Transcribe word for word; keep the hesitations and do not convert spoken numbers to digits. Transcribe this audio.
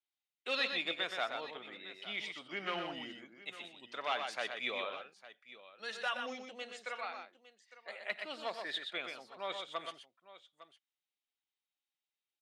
Eu dei-me a pensar no outro dia que isto de não ir, enfim, o trabalho sai pior, mas dá muito menos trabalho. Aqueles de vocês que pensam que nós vamos...